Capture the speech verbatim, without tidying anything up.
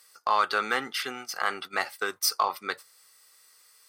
are dimensions and methods of material.